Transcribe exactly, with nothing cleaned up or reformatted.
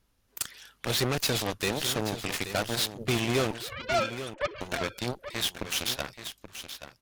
Les imatges latents són amplificades bilions, bilions, el negatiu és processat.